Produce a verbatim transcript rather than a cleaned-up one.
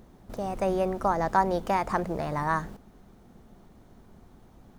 แกใจเย็นก่อนแล้วตอนนี้แกทำถึงไหนแล้วล่ะ